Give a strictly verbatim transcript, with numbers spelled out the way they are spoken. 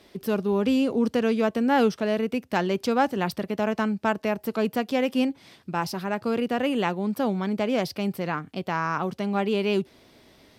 Hitzordu hori urtero joaten da Euskal Herritik taldetxo bat lasterketa horretan parte hartzeko aitzakiarekin, ba Saharako herritarrei laguntza humanitaria eskaintzera eta aurtengoari ere